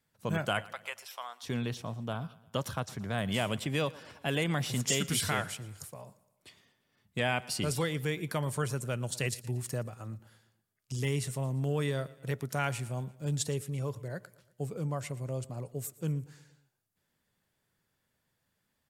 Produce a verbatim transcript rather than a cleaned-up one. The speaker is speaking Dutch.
Van ja. het taakpakket is van een journalist van vandaag. Dat gaat verdwijnen. Ja, want je wil alleen maar synthetische... Super schaars in ieder geval. Ja, precies. Dat ik, ik kan me voorstellen dat we nog steeds de behoefte hebben aan het lezen van een mooie reportage van een Stephanie Hoogberg of een Marcel van Roosmalen of een